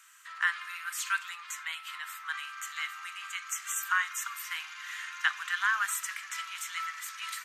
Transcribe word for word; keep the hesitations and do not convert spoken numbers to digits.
and we were struggling to make enough money to live, and we needed to find something that would allow us to continue to live in this beautiful